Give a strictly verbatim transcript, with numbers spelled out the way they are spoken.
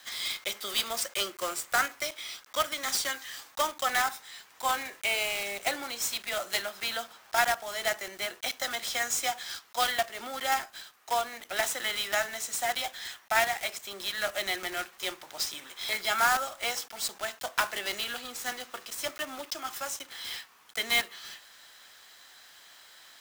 Estuvimos en constante coordinación con CONAF, con eh, el municipio de Los Vilos para poder atender esta emergencia con la premura, con la celeridad necesaria para extinguirlo en el menor tiempo posible. El llamado es, por supuesto, a prevenir los incendios porque siempre es mucho más fácil tener